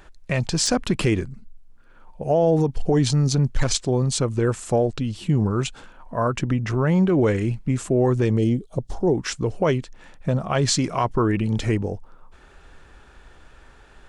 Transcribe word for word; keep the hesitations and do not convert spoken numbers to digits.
antisepticated. All the poisons and pestilence of their faulty humors are to be drained away before they may approach the white and icy operating table.